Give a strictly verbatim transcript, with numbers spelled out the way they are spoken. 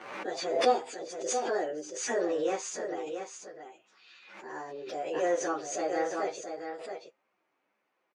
but her death was disclosed only yesterday, yesterday. And uh, it goes on to say there are thirty, say there are thirty.